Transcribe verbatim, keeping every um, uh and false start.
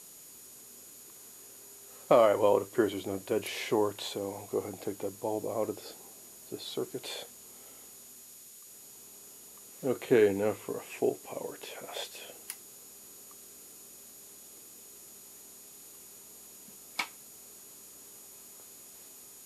Alright, well, it appears there's no dead short, so I'll go ahead and take that bulb out of this, this circuit. Okay, now for a full power test.